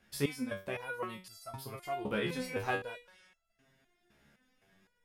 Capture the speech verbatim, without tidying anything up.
season they have run into some sort of trouble, but it's just they've had that